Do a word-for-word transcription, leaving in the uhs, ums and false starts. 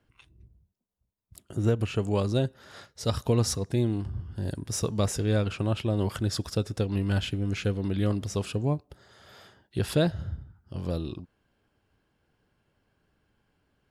זה בשבוע הזה. סך כל הסרטים בעשירייה הראשונה שלנו הכניסו קצת יותר מ-מאה שבעים ושבעה מיליון בסוף שבוע. יפה, אבל